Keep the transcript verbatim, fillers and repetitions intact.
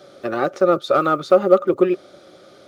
أنا عادةً أنا بص أنا بصراحة باكله كل